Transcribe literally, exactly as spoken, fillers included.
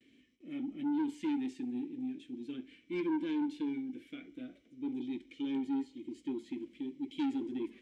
Um, and you'll see this in the in the actual design, even down to the fact that when the lid closes, you can still see the, the keys underneath.